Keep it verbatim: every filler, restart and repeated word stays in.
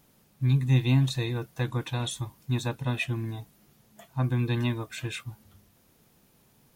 "Nigdy więcej od tego czasu nie zaprosił mnie, abym do niego przyszła."